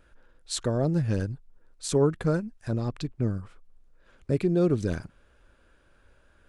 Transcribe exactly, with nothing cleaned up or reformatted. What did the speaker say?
scar on the head, sword cut, and optic nerve. Make a note of that.